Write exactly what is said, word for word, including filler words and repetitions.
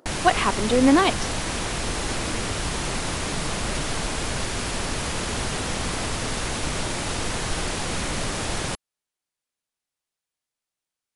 What happened during the night?